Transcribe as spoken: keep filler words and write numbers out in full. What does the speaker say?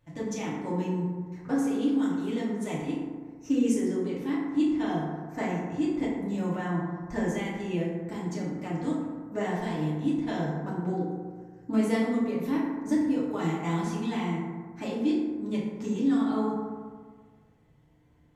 Tâm trạng của mình, bác sĩ Hoàng Ý Lâm giải thích, khi sử dụng biện pháp hít thở phải hít thật nhiều vào, thở ra thì càng chậm càng tốt và phải hít thở bằng bụng. Ngoài ra một biện pháp rất hiệu quả đó chính là hãy viết nhật ký lo âu.